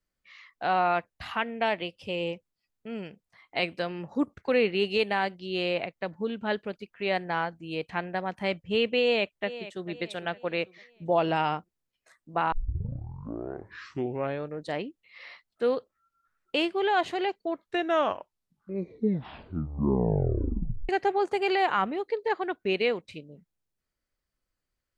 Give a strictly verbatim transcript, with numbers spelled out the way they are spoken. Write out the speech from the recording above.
আহ ঠান্ডা রেখে, হুম, একদম হুট করে রেগে না গিয়ে, একটা ভুলভাল প্রতিক্রিয়া না দিয়ে ঠান্ডা মাথায় ভেবে একটা কিছু বিবেচনা করে বলা, বা সময় অনুযায়ী। তো এইগুলো আসলে করতে না, এই কথা বলতে গেলে আমিও কিন্তু এখনো পেরে উঠিনি।